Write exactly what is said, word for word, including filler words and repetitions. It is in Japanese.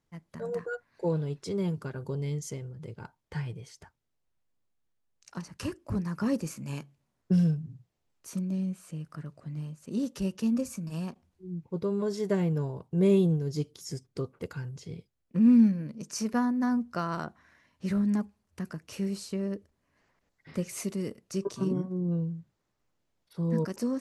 だったんだ。小学校のいちねんからごねん生までがタイでした。あ、じゃあ結構長いですね。うん。いちねん生からごねん生。いい経験ですね。うん子供時代のメインの時期ずっとって感じ。うん、一番なんかいろんな、なんか吸収でする時う期。ん、なんそう。かゾウ